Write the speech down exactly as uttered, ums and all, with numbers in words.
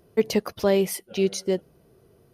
The failure took place due to the